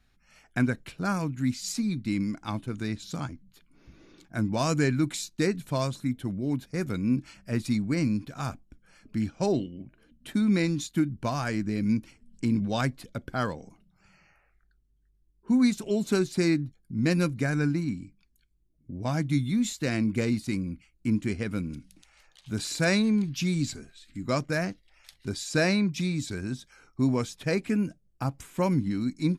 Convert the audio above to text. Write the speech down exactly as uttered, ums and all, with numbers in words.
And a cloud received him out of their sight. And while they looked steadfastly towards heaven as he went up, behold, two men stood by them in white apparel, who is also said, Men of Galilee, why do you stand gazing into heaven? The same Jesus, you got that? The same Jesus who was taken up from you into